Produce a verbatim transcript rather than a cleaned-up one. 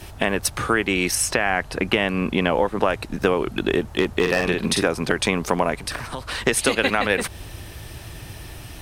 and it's pretty stacked. Again, you know, Orphan Black, though it, it, it ended in two thousand thirteen, from what I can tell, is still getting nominated.